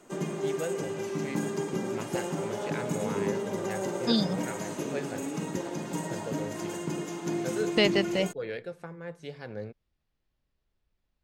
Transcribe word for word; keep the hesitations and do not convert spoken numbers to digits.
基本我们去马上我们去按摩啊，要怎么样？因为通常还是会很很多东西的。可是对对对，如果有一个贩卖机，它能